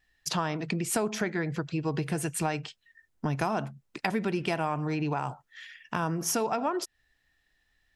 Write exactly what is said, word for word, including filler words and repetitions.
time, it can be so triggering for people because it's like, my God, everybody get on really well. Um, so I want